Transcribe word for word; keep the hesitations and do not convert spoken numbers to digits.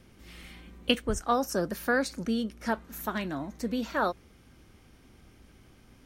It was also the first League Cup final to be held.